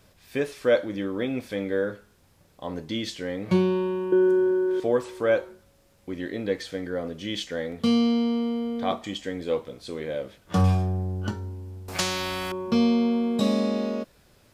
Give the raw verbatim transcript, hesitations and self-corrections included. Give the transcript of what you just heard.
fifth fret with your ring finger on the D string, fourth fret with your index finger on the G string, top two strings open. So we have